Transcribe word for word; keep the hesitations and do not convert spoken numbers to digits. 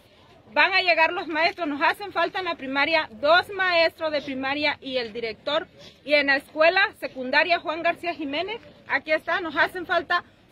Van a llegar los maestros, nos hacen falta en la primaria dos maestros de primaria y el director. Y en la escuela secundaria Juan García Jiménez, aquí está, nos hacen falta